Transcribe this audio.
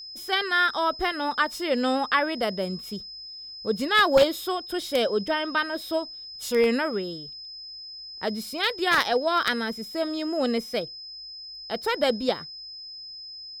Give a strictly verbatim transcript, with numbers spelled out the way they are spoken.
Sena openo achire no aredadanti. Ojina we so to share odwan ba no so chire no re. Adusua dia ewo anansesem yi mu ne se. Eto da bia